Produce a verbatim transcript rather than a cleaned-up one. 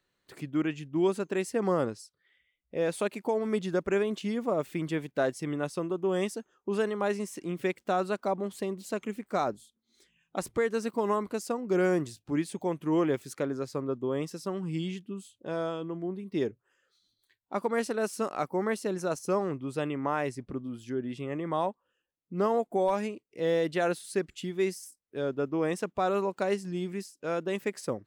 que dura de duas a três semanas. É, só que como medida preventiva, a fim de evitar a disseminação da doença, os animais infectados acabam sendo sacrificados. As perdas econômicas são grandes, por isso o controle e a fiscalização da doença são rígidos uh, no mundo inteiro. A comercialização, a comercialização dos animais e produtos de origem animal não ocorre é, de áreas susceptíveis uh, da doença para os locais livres uh, da infecção.